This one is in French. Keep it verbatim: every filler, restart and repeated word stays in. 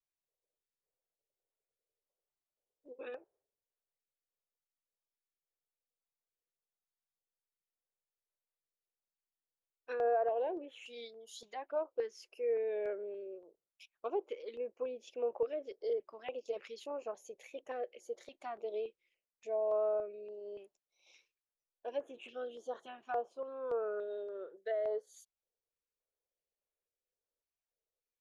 Ouais. Euh, alors là, oui, je suis, je suis d'accord parce que, euh, en fait, le politiquement correct, euh, correct, j'ai l'impression, genre, c'est très, ca- c'est très cadré. Genre, euh, en fait, si tu penses d'une certaine façon, euh, ben,